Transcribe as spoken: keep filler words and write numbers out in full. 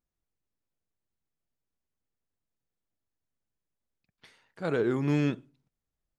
Cara, eu não.